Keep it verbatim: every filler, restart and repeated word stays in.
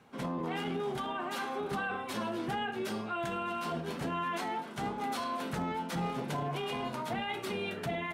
And you won't have to worry, I love you all the time. It take me back.